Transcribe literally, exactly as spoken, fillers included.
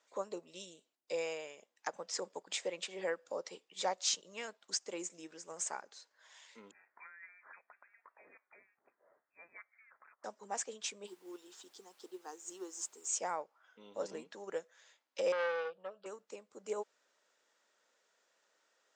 quando eu li, é, aconteceu um pouco diferente de Harry Potter. Já tinha os três livros lançados. Hum. Então, por mais que a gente mergulhe e fique naquele vazio existencial, uhum. pós-leitura, é, não deu tempo de eu